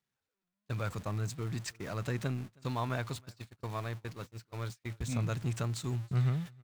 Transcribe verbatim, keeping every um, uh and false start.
nebo jako tanec byl vždycky, ale tady ten, co máme jako specifikovaný pět latinskoamerických, pět standardních tanců, mm-hmm.